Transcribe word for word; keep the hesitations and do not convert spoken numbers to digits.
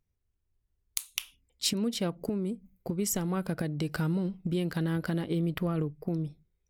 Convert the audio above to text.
Kimu kya kkumi kubisaamu akakadde kamu byenkanankana emitwalo kkumi.